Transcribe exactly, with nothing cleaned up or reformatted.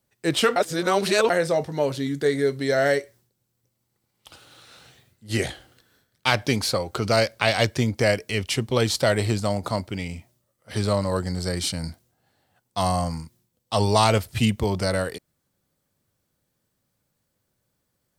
If Triple H don't get his own promotion, you think he'll be all right? Yeah, I think so. Because I, I, I think that if Triple H started his own company, his own organization, um, a lot of people that are